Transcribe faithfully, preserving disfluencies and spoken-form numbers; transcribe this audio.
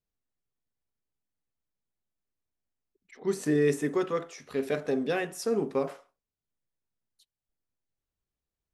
Du coup, c'est c'est quoi toi que tu préfères? T'aimes bien être seul ou pas?